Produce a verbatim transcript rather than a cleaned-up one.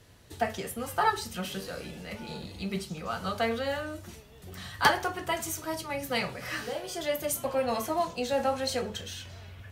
Tak jest, no staram się troszczyć o innych i, i być miła, no także... Ale to pytajcie, słuchajcie moich znajomych. Wydaje mi się, że jesteś spokojną osobą i że dobrze się uczysz.